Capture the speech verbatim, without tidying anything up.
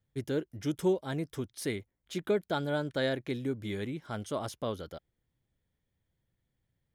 भितर ज़ुथो आनी थुत्से, चिकट तांदळान तयार केल्ल्यो बियरी हांचो आस्पाव जाता.